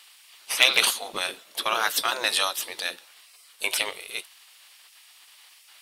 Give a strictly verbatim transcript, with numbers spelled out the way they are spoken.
خیلی خوبه، تو رو حتما نجات میده. این که